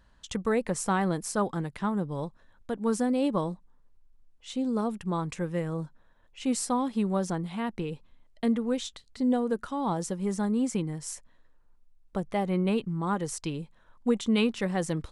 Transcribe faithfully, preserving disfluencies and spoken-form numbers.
to break a silence so unaccountable, but was unable. She loved Montraville. She saw he was unhappy, and wished to know the cause of his uneasiness. But that innate modesty, which nature has implanted